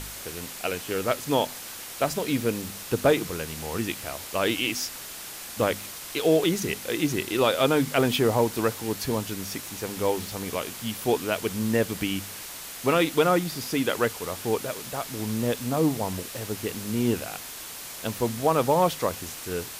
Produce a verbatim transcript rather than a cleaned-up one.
President Alan Shearer. That's not that's not even debatable anymore, is it, Cal? Like it's like, or is it? Is it like I know Alan Shearer holds the record, two hundred sixty-seven goals or something. Like you thought that that would never be. When I when I used to see that record, I thought that that will ne- no one will ever get near that. And for one of our strikers to